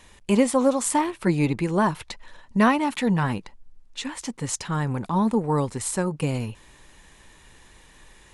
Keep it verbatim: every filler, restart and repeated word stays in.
It is a little sad for you to be left, night after night, just at this time when all the world is so gay.